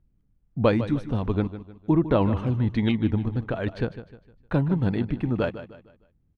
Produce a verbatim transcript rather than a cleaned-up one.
ബൈജു സ്ഥാപകൻ ഒരു town hall മീറ്റിംഗിൽ വിതുമ്പുന്ന കാഴ്ച കണ്ണ് നനയിപ്പിക്കുന്നതായി.